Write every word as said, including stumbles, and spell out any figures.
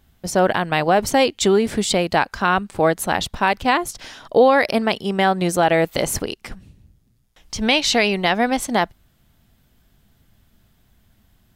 episode on my website, juliefouché.com forward slash podcast, or in my email newsletter this week. To make sure you never miss an episode,